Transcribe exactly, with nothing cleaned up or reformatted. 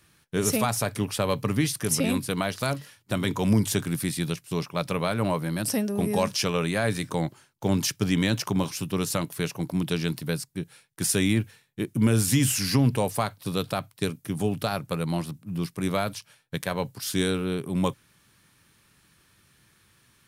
face àquilo que estava previsto, que haveriam de ser mais tarde, também com muito sacrifício das pessoas que lá trabalham, obviamente, com cortes salariais e com, com despedimentos, com uma reestruturação que fez com que muita gente tivesse que, que sair, mas isso junto ao facto da TAP ter que voltar para mãos de, dos privados, acaba por ser uma